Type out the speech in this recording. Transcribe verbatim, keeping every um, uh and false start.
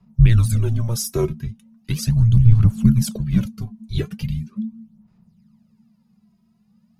Menos de un año más tarde, el segundo libro fue descubierto y adquirido.